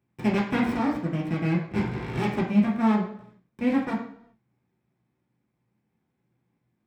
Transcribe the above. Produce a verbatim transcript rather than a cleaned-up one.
Select your source for the channel. It's a beautiful, beautiful